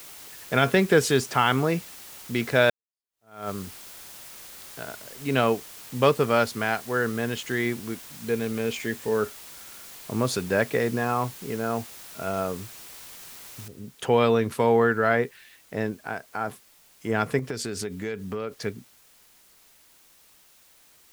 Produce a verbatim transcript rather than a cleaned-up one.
And I think this is timely because, um, uh, you know, both of us, Matt, we're in ministry. We've been in ministry for almost a decade now, you know, um, toiling forward, right? And I, I, yeah, I think this is a good book to